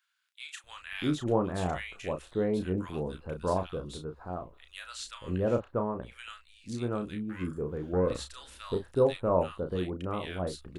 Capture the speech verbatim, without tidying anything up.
Each one asked what strange influence had brought them to this house, and yet astonished, even uneasy though they were, they still felt that they would not like to